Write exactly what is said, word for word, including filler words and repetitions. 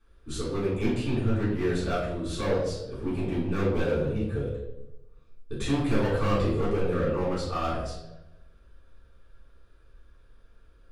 So living eighteen hundred years after Lussault's, if we can do no better than he could. The two Cavalcanti opened their enormous eyes.